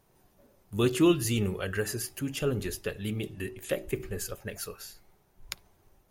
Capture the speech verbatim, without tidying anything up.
Virtual Xeno addresses two challenges that limit the effectiveness of Nexos.